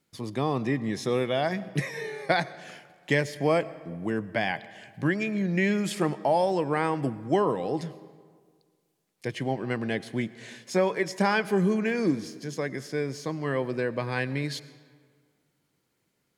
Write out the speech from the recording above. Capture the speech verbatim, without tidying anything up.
was gone, didn't you? So did I. Guess what? We're back, bringing you news from all around the world that you won't remember next week. So it's time for Who News, just like it says somewhere over there behind me.